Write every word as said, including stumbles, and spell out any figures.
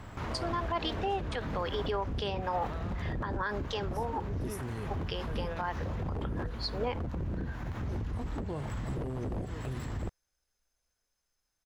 つながりでちょっと医療系のあの案件も、うん、ご経験があるってことなんですね。あとはあの